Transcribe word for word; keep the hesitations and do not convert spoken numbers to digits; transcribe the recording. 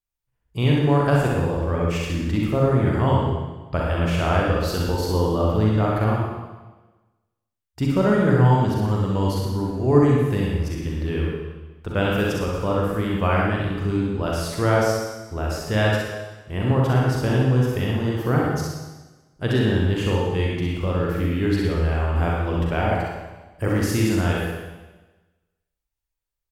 and more ethical approach to decluttering your home by Emma Scheib of Simple Slow Lovely dot com. Decluttering your home is one of the most rewarding things you can do. The benefits of a clutter-free environment include less stress, less debt, and more time to spend with family and friends. I did an initial big declutter a few years ago now and haven't looked back. Every season I've